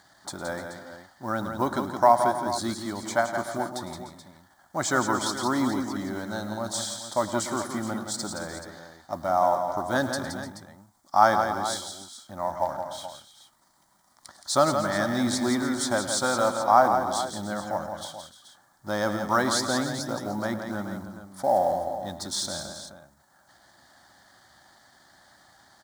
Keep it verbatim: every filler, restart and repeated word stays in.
Today, we're in the book of the prophet Ezekiel, chapter fourteen. I want to share verse three with you, and then let's talk just for a few minutes today about preventing idols in our hearts. Son of man, these leaders have set up idols in their hearts. They have embraced things that will make them fall into sin.